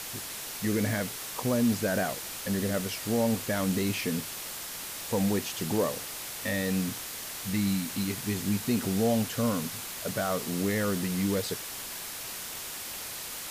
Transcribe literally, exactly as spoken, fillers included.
you're going to have cleansed that out, and you're going to have a strong foundation from which to grow. And the, the as we think long term about where the U S